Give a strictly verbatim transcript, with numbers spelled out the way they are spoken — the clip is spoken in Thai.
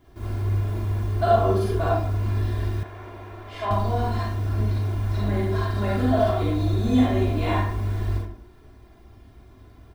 เรารู้สึกแบบช็อกว่าทำไมทำไมเพื่อนเราทำอย่างนี้อะไรอย่างเงี้ย